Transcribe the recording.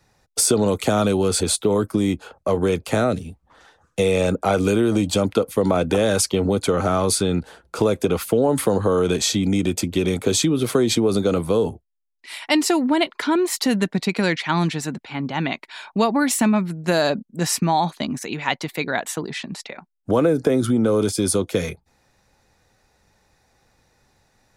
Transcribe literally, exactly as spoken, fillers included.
Seminole County was historically a red county. And I literally jumped up from my desk and went to her house and collected a form from her that she needed to get in because she was afraid she wasn't going to vote. And so when it comes to the particular challenges of the pandemic, what were some of the the small things that you had to figure out solutions to? One of the things we noticed is, okay,